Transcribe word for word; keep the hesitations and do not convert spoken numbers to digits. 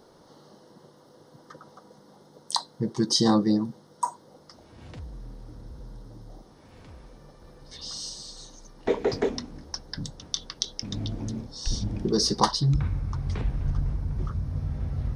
Le petit un v un. Et bah c'est parti.